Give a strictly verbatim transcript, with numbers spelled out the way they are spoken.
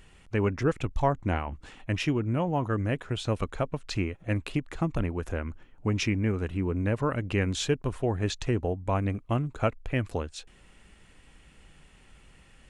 They would drift apart now, and she would no longer make herself a cup of tea and keep company with him when she knew that he would never again sit before his table binding uncut pamphlets.